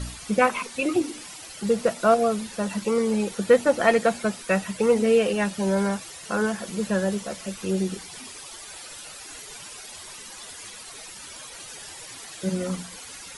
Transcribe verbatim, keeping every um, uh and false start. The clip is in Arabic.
انت هتحكي لي بت... اه بس هتحكي لي ان هي كنت لسه اسالك اصلا، كنت هتحكي لي اللي هي ايه عشان انا انا حد شغالك هتحكي لي. مم.